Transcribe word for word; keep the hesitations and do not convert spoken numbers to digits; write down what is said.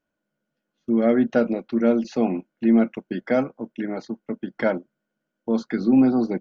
Su hábitat natural son: clima tropical o clima subtropical, bosques húmedos de